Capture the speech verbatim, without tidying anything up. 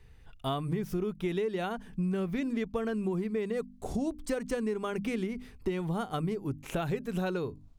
आम्ही सुरू केलेल्या नवीन विपणन मोहिमेने खूप चर्चा निर्माण केली तेव्हा आम्ही उत्साहित झालो.